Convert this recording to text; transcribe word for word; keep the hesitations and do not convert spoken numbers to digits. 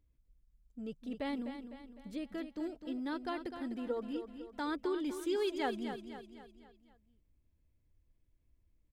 निक्की भैनु, जेकर तूं इन्ना घट्ट खंदी रौह्गी तां तूं लिस्सी होई जाह्गी।